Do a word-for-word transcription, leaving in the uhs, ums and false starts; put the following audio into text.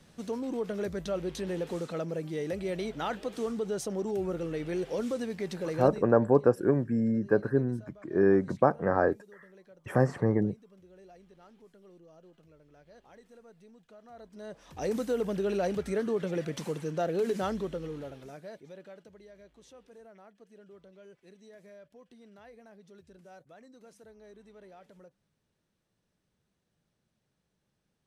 தொண்ணூறு ஓட்டங்களை பெற்றால் வெற்றி என்ற இலக்கோடு களமிறங்கிய இலங்கை அணி நாற்பத்தி ஒன்பது தசம் ஒரு ஓவர்கள் நிறைவில் ஒன்பது விக்கெட்டுகளை hat und dann wurde das irgendwie da drin äh, gebacken halt. Ich weiß nicht mehr genau. ஐம்பத்தேழு பந்துகளில் ஐம்பத்தி இரண்டு ஓட்டங்களை பெற்றுக் கொடுத்திருந்தார். ஏழு நான்கு ஓட்டங்கள் உள்ளடங்கலாக. இவருக்கு அடுத்தபடியாக குஷோ பெரேரா நாற்பத்தி இரண்டு ஓட்டங்கள். இறுதியாக போட்டியின் நாயகனாக ஜொலித்திருந்தார். வனிந்து கசரங்க இறுதி வரை ஆட்டமிழக்க